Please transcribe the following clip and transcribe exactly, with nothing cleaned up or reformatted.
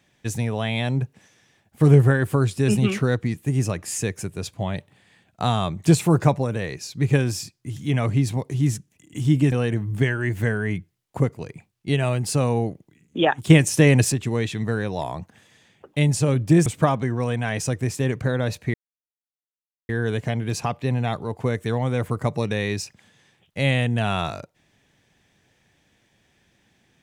Disneyland for their very first Disney mm-hmm. trip. You think he's like six at this point, um, just for a couple of days because, you know, he's, he's, he gets related very, very quickly, you know, and so yeah, you can't stay in a situation very long. And so Disney was probably really nice. Like they stayed at Paradise Pier. They kind of just hopped in and out real quick. They were only there for a couple of days. And, uh,